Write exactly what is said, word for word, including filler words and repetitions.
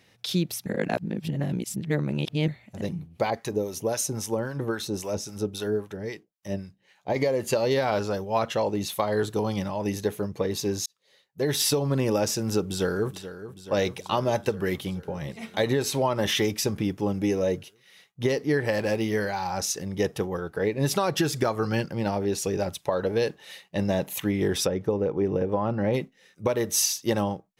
keep spirit up. I think back to those lessons learned versus lessons observed, right? And I got to tell you, as I watch all these fires going in all these different places, there's so many lessons observed. Observe, observe, like observe, I'm at the breaking observe. point. I just want to shake some people and be like, get your head out of your ass and get to work, right? And it's not just government. I mean, obviously that's part of it and that three-year cycle that we live on, right? But it's, you know,